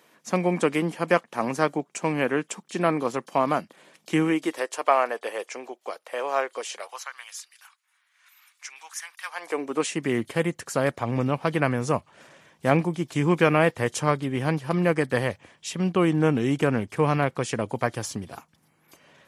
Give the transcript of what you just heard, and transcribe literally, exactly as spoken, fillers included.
성공적인 협약 당사국 총회를 촉진한 것을 포함한 기후위기 대처 방안에 대해 중국과 대화할 것이라고 설명했습니다. 중국 생태환경부도 십이일 캐리 특사의 방문을 확인하면서 양국이 기후변화에 대처하기 위한 협력에 대해 심도 있는 의견을 교환할 것이라고 밝혔습니다.